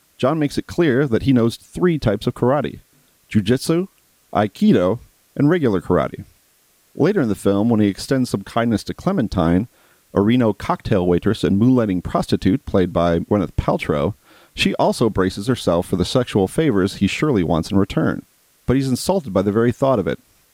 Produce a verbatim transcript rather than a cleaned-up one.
John makes it clear that he knows three types of karate: jiu-jitsu, aikido, and regular karate. Later in the film, when he extends some kindness to Clementine, a Reno cocktail waitress and moonlighting prostitute played by Gwyneth Paltrow, she also braces herself for the sexual favors he surely wants in return. But he's insulted by the very thought of it.